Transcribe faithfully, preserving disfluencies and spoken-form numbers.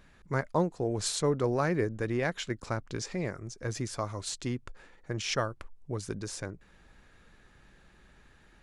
My uncle was so delighted that he actually clapped his hands as he saw how steep and sharp was the descent.